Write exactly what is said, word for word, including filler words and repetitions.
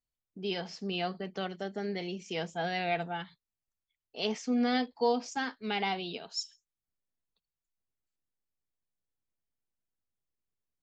Dios mío, qué torta tan deliciosa, de verdad. Es una cosa maravillosa.